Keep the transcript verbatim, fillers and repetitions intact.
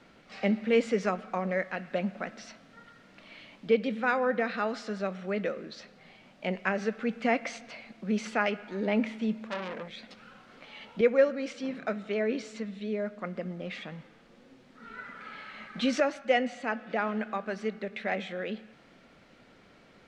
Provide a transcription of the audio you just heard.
and places of honor at banquets. They devour the houses of widows, and as a pretext, recite lengthy prayers. They will receive a very severe condemnation. Jesus then sat down opposite the treasury